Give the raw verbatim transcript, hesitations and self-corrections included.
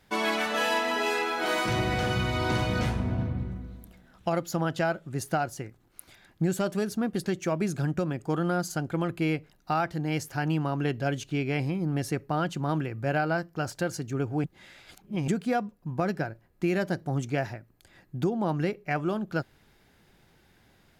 और अब समाचार विस्तार से। न्यू साउथ वेल्स में पिछले चौबीस घंटों में कोरोना संक्रमण के आठ नए स्थानीय मामले दर्ज किए गए हैं। इनमें से पाँच मामले बेराला क्लस्टर से जुड़े हुए हैं, जो कि अब बढ़कर तेरह तक पहुंच गया है। दो मामले एवलॉन क्लस्टर